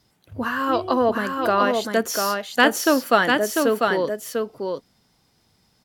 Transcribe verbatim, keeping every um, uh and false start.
Wow. Oh my Wow. Oh gosh. my That's gosh. that's so That's fun. that's That's so so fun. cool. That's so cool.